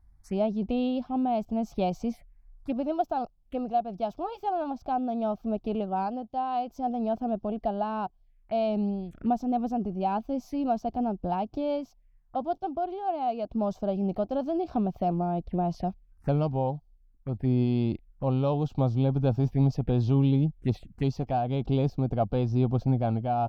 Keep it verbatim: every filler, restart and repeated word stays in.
Γιατί είχαμε στενές σχέσεις και επειδή ήμασταν και μικρά παιδιά, ας πούμε, ήθελαν να μας κάνουν να νιώθουμε και λίγο άνετα. Έτσι, αν δεν νιώθαμε πολύ καλά, ε, μας ανέβαζαν τη διάθεση, μας έκαναν πλάκες. Οπότε ήταν πολύ ωραία η ατμόσφαιρα γενικότερα, δεν είχαμε θέμα εκεί μέσα. Θέλω να πω ότι ο λόγος που μας βλέπετε αυτή τη στιγμή σε πεζούλι και, και σε καρέκλες με τραπέζι, όπως είναι κανονικά